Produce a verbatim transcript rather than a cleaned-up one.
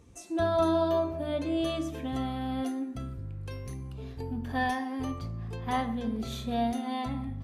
Nobody's friend, but I will share.